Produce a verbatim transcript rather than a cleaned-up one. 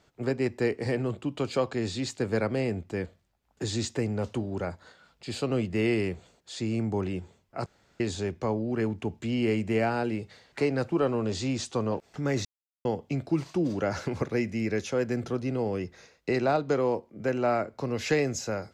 Vedete, eh, non tutto ciò che esiste veramente esiste in natura. Ci sono idee, simboli, attese, paure, utopie, ideali che in natura non esistono, ma esistono in cultura, vorrei dire, cioè dentro di noi. E l'albero della conoscenza